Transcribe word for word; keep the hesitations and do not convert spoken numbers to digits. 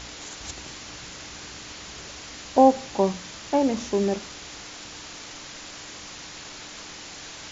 окко эми шумер